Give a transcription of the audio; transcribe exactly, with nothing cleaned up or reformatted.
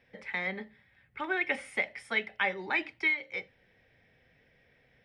A ten, probably like a six. Like, I liked it. It